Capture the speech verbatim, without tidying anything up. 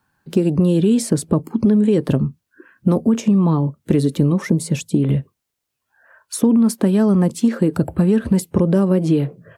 таких дней рейса с попутным ветром, но очень мал при затянувшемся штиле. Судно стояло на тихой, как поверхность пруда, воде,